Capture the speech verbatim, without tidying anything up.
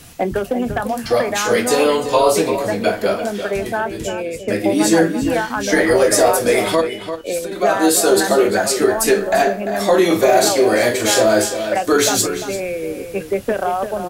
Entonces estamos esperando straight down, pausing and coming back up. Make it easier. Straighten your legs out to make it hard. Think about this though as cardiovascular tip. Cardiovascular exercise versus